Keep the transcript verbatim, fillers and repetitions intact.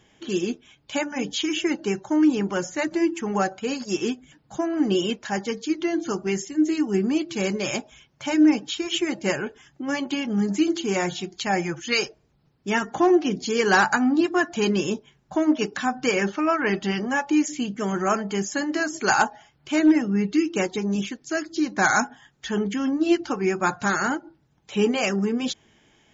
기 태물 치슈 대 공인버 세든 중과 대이 공리 타자 지든 속의 신지 의미 되네 태물 치슈 될 문디 문진체야식 차유프레 야 공기 제라 앙니바 되니 공기 갑대 플로리드 나티 시종 런데 선더스라 태물 위두 개정이 슈석지다 청주니 토비바타 대내 의미